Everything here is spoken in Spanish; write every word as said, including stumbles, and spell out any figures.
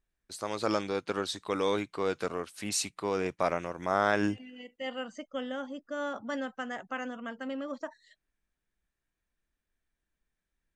Estamos hablando de terror psicológico, de terror físico, de paranormal. Eh, terror psicológico, bueno, pana- paranormal también me gusta.